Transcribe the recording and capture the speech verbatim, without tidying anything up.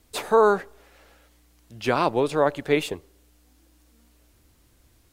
Her job, what was her occupation?